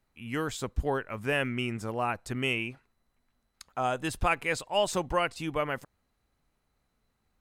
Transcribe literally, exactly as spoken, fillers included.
your support of them means a lot to me. Uh, this podcast also brought to you by my friend